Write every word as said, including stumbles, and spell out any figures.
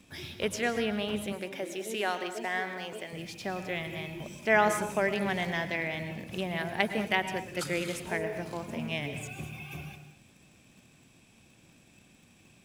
It's really amazing because you see all these families and these children, and they're all supporting one another, and, you know, I think that's what the greatest part of the whole thing is.